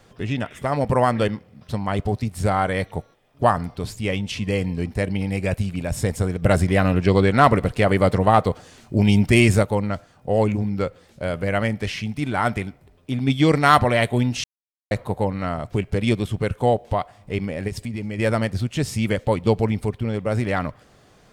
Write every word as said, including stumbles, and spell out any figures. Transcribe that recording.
Regina, stavamo provando a, insomma, a ipotizzare, ecco, quanto stia incidendo in termini negativi l'assenza del brasiliano nel gioco del Napoli, perché aveva trovato un'intesa con Højlund eh, veramente scintillante. Il, il miglior Napoli ha coinciso, ecco, con uh, quel periodo Supercoppa e im- le sfide immediatamente successive, e poi dopo l'infortunio del brasiliano